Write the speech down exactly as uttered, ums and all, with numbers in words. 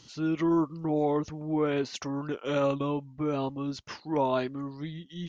considered northwestern Alabama's primary